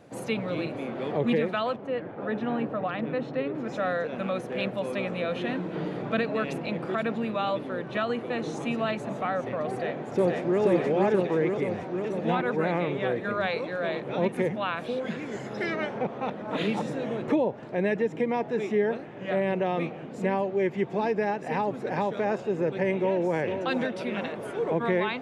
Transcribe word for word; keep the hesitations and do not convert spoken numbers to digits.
Sting relief. Okay. We developed it originally for lionfish stings, which are the most painful sting in the ocean, but it works incredibly well for jellyfish, sea lice, and fire pearl stings. So it's really so water breaking. Water breaking, yeah, you're right, you're right. It makes a splash. Cool, and that just came out this year. Yeah. And um, now if you apply that, how, how fast does the pain go away? Under two minutes. Okay.